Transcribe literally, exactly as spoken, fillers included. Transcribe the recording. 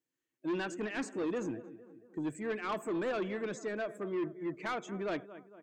And then that's going to escalate, isn't it? Because if you're an alpha male, you're going to stand up from your, your couch and be like,